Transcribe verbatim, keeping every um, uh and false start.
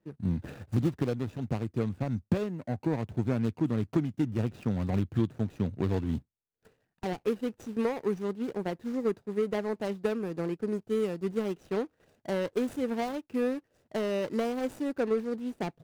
Mmh. Vous dites que la notion de parité homme-femme peine encore à trouver un écho dans les comités de direction, hein, dans les plus hautes fonctions aujourd'hui. Alors effectivement, aujourd'hui, on va toujours retrouver davantage d'hommes dans les comités de direction. Euh, et c'est vrai que euh, la R S E, comme aujourd'hui, ça